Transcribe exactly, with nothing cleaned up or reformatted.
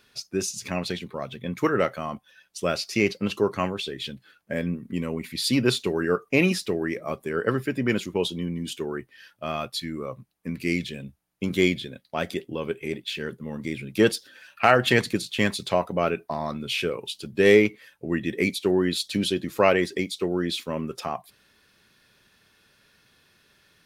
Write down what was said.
This is a Conversation Project, and twitter.com slash th underscore conversation. And, you know, if you see this story or any story out there, every fifty minutes we post a new news story uh, to um, engage in. Engage in it. Like it, love it, hate it, share it. The more engagement it gets, higher chance it gets a chance to talk about it on the shows. Today, we did eight stories, Tuesday through Fridays, eight stories from the top